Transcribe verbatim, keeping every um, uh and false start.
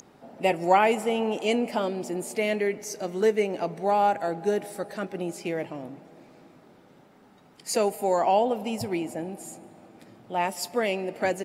that rising incomes and standards of living abroad are good for companies here at home. So for all of these reasons, last spring, the President